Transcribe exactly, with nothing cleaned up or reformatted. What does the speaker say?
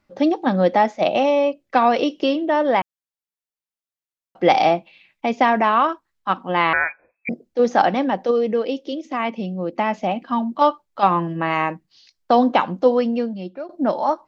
Thứ nhất là người ta sẽ coi ý kiến đó là hợp lệ hay sao đó, hoặc là tôi sợ nếu mà tôi đưa ý kiến sai thì người ta sẽ không có còn mà tôn trọng tôi như ngày trước nữa.